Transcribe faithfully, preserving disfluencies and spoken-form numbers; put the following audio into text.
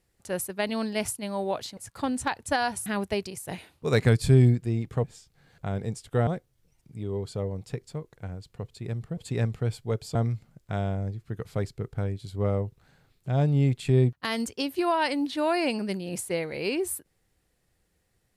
us. If anyone listening or watching to contact us, how would they do so? Well, they go to the Property and Instagram. You're also on TikTok as Property Empress. Property Empress website. Uh, you've probably got a Facebook page as well, and YouTube. And if you are enjoying the new series,